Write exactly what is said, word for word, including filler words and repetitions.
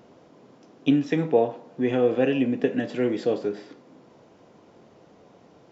In Singapore we have very limited natural resources